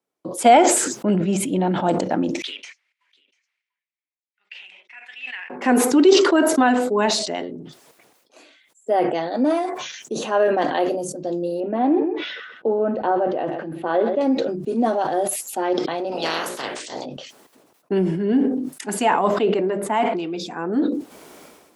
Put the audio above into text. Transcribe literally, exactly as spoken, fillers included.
Prozess und wie es Ihnen heute damit geht. Okay, Katharina, kannst du dich kurz mal vorstellen? Sehr gerne. Ich habe mein eigenes Unternehmen und arbeite als Consultant und bin aber erst seit einem Jahr selbstständig. Mhm. Sehr aufregende Zeit, nehme ich an.